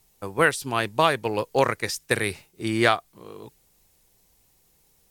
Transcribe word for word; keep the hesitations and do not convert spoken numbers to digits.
Where's My Bible-orkesteri ja